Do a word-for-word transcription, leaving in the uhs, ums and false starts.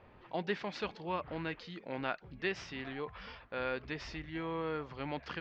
En défenseur droit, on a qui? On a Desilio. Euh, Desilio, vraiment très